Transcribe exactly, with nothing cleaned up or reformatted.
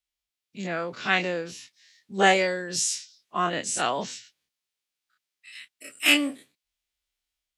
you know, kind of layers on itself. And